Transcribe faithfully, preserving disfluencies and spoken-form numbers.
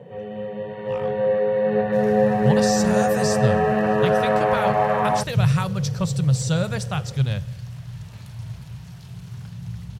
Wow. What a service, though. Like, think about, I'm just thinking about how much customer service that's going to